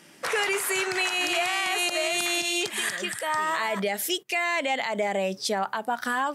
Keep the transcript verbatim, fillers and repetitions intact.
Aku di sini. Yes, baby. Thank you, Kak. Ada Vika dan ada Rachel. Apa kabar?